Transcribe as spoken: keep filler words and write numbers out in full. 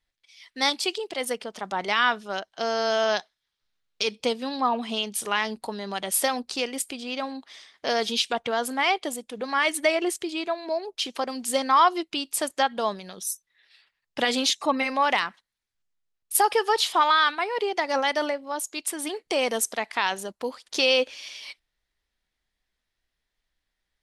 Na antiga empresa que eu trabalhava, ãh, ele teve um all hands lá em comemoração que eles pediram, ãh, a gente bateu as metas e tudo mais, e daí eles pediram um monte, foram dezenove pizzas da Domino's pra gente comemorar. Só que eu vou te falar, a maioria da galera levou as pizzas inteiras pra casa, porque